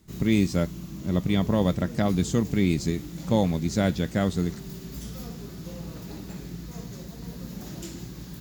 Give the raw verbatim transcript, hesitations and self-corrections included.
presa la prima prova tra caldo e sorprese. Como disagi a causa del